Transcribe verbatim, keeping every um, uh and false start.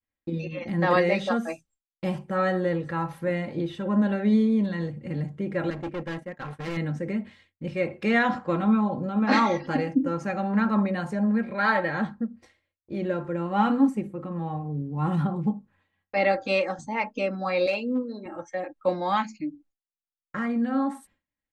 Y Y estaba el entre del ellos café. estaba el del café. Y yo cuando lo vi, en el, el sticker, la etiqueta decía café, no sé qué, dije, qué asco, no me, gu- no me va a gustar esto. O sea, como una combinación muy rara. Y lo probamos y fue como, wow. Pero que, o sea, que muelen, o sea, ¿cómo hacen? Ay, no.